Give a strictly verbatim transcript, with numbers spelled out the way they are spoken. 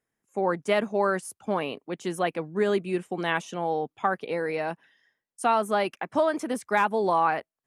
for Dead Horse Point, which is like a really beautiful national park area. So I was like, I pull into this gravel lot